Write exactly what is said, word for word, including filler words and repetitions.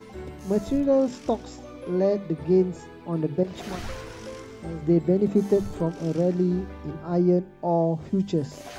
Material stocks led the gains on the benchmark as they benefited from a rally in iron ore futures.